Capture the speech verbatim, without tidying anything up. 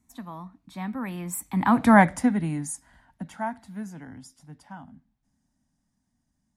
Festival, jamborees, and outdoor activities attract visitors to the town.